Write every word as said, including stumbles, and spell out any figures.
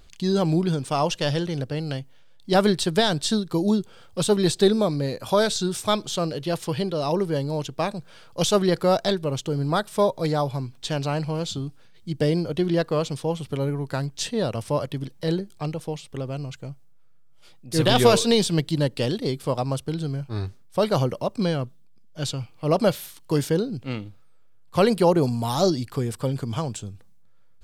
givet ham muligheden for at afskære halvdelen af banen af. Jeg vil til hver en tid gå ud, og så vil jeg stille mig med højre side frem, sådan at jeg får hentet aflevering over til bakken, og så vil jeg gøre alt, hvad der står i min magt for, at jage ham til hans egen højre side i banen, og det vil jeg gøre som forsvarsspiller, og det kan du garantere dig for, at det vil alle andre forsvarsspillere i verden også gøre. Det er derfor, jo... sådan en som Gina Galde ikke får ret meget spilletid mere. Mm. Folk har holdt op med at, altså, holdt op med at f- gå i fælden. Mm. Kolding gjorde det jo meget i K F Kolding København-tiden.